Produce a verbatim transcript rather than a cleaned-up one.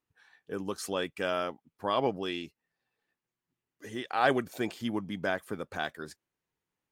it looks like uh, probably he. I would think he would be back for the Packers